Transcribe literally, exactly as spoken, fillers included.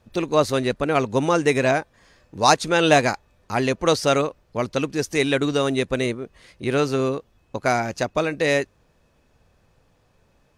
భక్తుల కోసం అని చెప్పని వాళ్ళ గుమ్మాల దగ్గర వాచ్మ్యాన్ లాగా వాళ్ళు ఎప్పుడు వస్తారో వాళ్ళు తలుపు తెస్తే వెళ్ళి అడుగుదామని చెప్పని ఈరోజు ఒక చెప్పాలంటే